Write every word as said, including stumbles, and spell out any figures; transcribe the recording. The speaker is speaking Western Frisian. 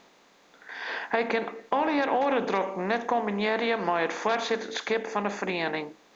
Hy kin allegear oare drokten net kombinearje mei it foarsitterskip fan de feriening.